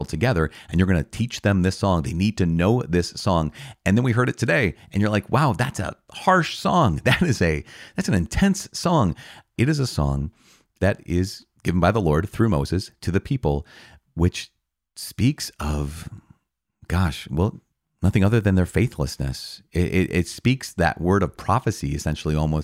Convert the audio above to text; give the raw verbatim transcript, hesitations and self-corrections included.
together, and you're going to teach them this song. They need to know this song. And then we heard it today, and you're like, wow, that's a harsh song. That is a, that's an intense song. It is a song that is given by the Lord through Moses to the people, which speaks of, gosh, well, nothing other than their faithlessness. It, it, it speaks that word of prophecy, essentially, almost